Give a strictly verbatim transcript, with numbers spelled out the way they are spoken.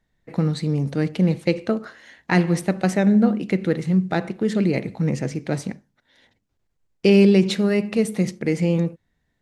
Conocimiento de que en efecto algo está pasando y que tú eres empático y solidario con esa situación. El hecho de que estés presente